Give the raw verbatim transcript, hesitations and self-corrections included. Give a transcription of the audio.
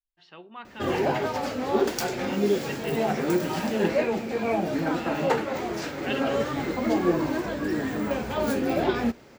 نفسه وما كان